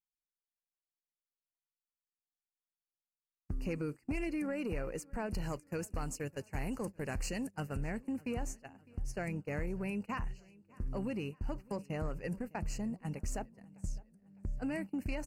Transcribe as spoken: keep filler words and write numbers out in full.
K B O O Community Radio is proud to help co-sponsor the Triangle production of American Fiesta, starring Gary Wayne Cash, a witty, hopeful tale of imperfection and acceptance. American Fiesta